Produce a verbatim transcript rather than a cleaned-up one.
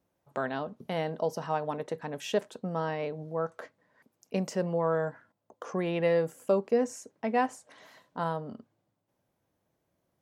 burnout, and also how I wanted to kind of shift my work into more creative focus, I guess. Um,